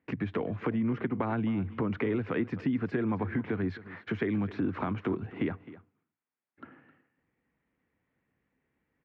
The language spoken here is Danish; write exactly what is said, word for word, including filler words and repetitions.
de består. Fordi nu skal du bare lige på en skala fra et til ti fortælle mig, hvor hyklerisk Socialdemokratiet fremstod her.